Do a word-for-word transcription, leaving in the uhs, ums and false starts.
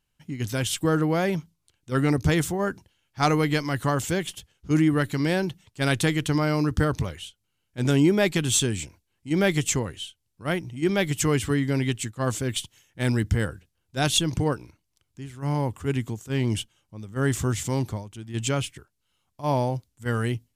You get that squared away. They're going to pay for it. How do I get my car fixed? Who do you recommend? Can I take it to my own repair place? And then you make a decision. You make a choice, right? You make a choice where you're going to get your car fixed and repaired. That's important. These are all critical things on the very first phone call to the adjuster. All very